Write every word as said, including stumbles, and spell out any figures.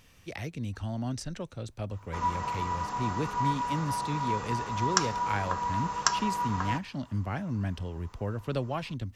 The Agony Column on Central Coast Public Radio, K U S P. With me in the studio is Juliet Eilpen. She's the National Environmental Reporter for the Washington